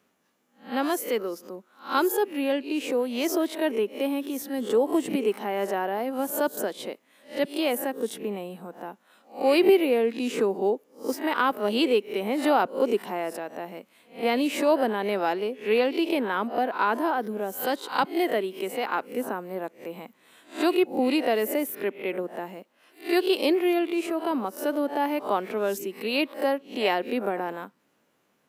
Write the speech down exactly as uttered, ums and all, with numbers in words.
नमस्ते दोस्तों, हम सब रियलिटी शो ये सोचकर देखते हैं कि इसमें जो कुछ भी दिखाया जा रहा है वह सब सच है, जबकि ऐसा कुछ भी नहीं होता। कोई भी रियलिटी शो हो, उसमें आप वही देखते हैं जो आपको दिखाया जाता है। यानी शो बनाने वाले रियलिटी के नाम पर आधा अधूरा सच अपने तरीके से आपके सामने रखते हैं, जो कि पूरी तरह से स्क्रिप्टेड होता है, क्योंकि इन रियलिटी शो का मकसद होता है कंट्रोवर्सी क्रिएट कर टीआरपी बढ़ाना।